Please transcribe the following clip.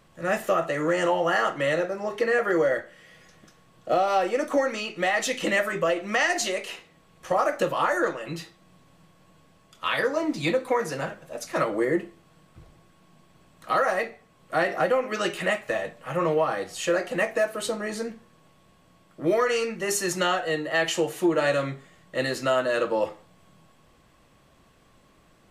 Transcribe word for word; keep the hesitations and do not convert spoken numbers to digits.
And I thought they ran all out, man. I've been looking everywhere. Uh, unicorn meat, magic in every bite. Magic, product of Ireland. Ireland? Unicorns and that's kind of weird. Alright. I, I don't really connect that. I don't know why. Should I connect that for some reason? Warning, this is not an actual food item and is non-edible.